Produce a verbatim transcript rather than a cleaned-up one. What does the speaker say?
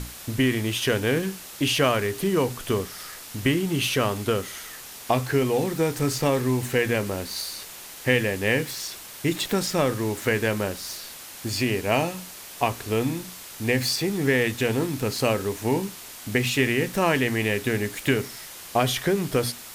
Bir nişanı, işareti yoktur. Bir nişandır. Akıl orada tasarruf edemez. Hele nefs hiç tasarruf edemez. Zira aklın, nefsin ve canın tasarrufu beşeriyet alemine dönüktür. Aşkın tas